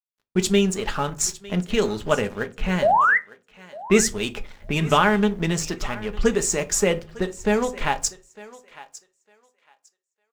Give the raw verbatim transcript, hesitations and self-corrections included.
which means it hunts and kills whatever it can. This week, the Environment Minister Tanya Plibersek said that feral cats